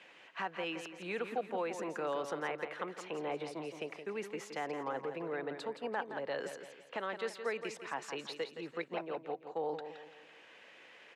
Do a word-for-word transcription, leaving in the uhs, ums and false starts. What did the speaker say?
have these beautiful boys and girls and they become teenagers and you think, who is this standing in my living room and talking about letters? Can I just read this passage that you've written in your book called